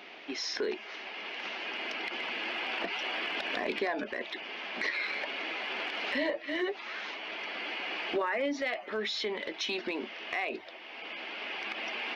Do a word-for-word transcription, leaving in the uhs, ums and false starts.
Isso aí. Right, get out of bed. Why is that person achieving? Hey.